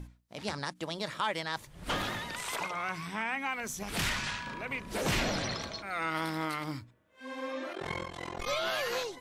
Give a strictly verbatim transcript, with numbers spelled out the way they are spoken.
Maybe I'm not doing it hard enough. Uh, hang on a second. Let me just... Uh...